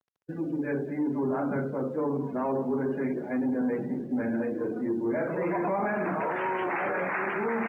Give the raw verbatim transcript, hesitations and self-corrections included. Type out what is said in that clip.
Der CSU Landtagsfraktion Klaus Wodacek, einen der mächtigsten Männer in der C S U. Herzlich willkommen.